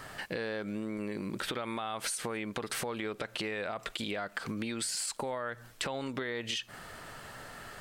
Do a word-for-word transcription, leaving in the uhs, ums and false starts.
która ma w swoim portfolio takie apki jak Muse Score, Tonebridge,